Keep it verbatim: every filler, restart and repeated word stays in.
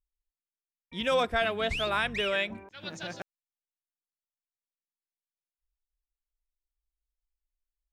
You know what kind of whistle I'm doing. Someone says